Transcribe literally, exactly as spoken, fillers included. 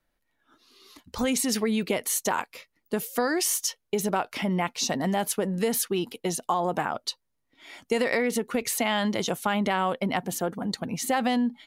Places where you get stuck. The first is about connection, and that's what this week is all about. The other areas of quicksand, as you'll find out in episode one twenty-seven,